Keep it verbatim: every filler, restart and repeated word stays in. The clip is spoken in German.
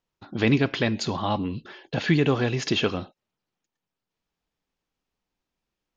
weniger Pläne zu haben, dafür jedoch realistischere.